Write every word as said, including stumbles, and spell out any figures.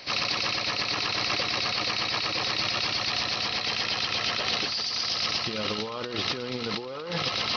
See how the water is doing in the boiler?